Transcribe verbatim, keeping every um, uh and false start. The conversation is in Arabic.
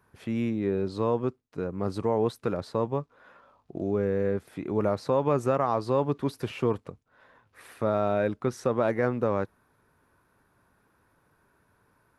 في ضابط مزروع وسط العصابة، وفي والعصابة زرع ضابط وسط الشرطة. فالقصة بقى جامدة.